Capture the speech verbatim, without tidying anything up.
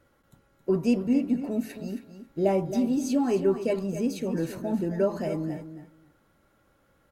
Au début du conflit, la division est localisée sur le front de Lorraine.